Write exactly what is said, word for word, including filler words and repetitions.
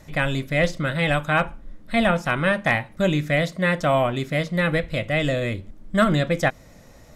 มีการ refresh มาให้แล้วครับให้เราสามารถแตะเพื่อ refresh หน้าจอ refresh หน้าเว็บเพจได้เลยนอกเหนือไปจาก